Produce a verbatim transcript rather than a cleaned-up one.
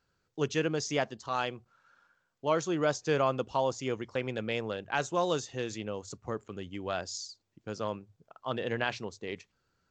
legitimacy at the time largely rested on the policy of reclaiming the mainland, as well as his, you know, support from the U S, because um on the international stage.